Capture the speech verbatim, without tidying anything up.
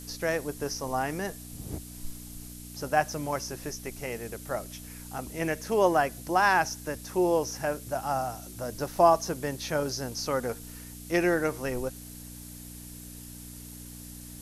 straight with this alignment. So that's a more sophisticated approach. Um, in a tool like BLAST, the tools have, the, uh, the defaults have been chosen sort of iteratively with